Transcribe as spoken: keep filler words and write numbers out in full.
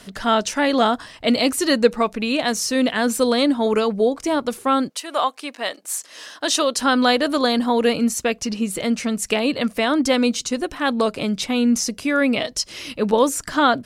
car trailer and exited the property as soon as the landholder walked out the front to the occupants. A short time later, the landholder inspected his entrance gate and found damage to the padlock and chain securing it. It was cut,